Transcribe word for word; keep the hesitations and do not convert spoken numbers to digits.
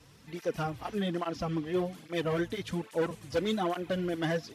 D तथा अन्य निर्माण सामग्रियों में रॉयल्टी छूट और जमीन आवंटन में महज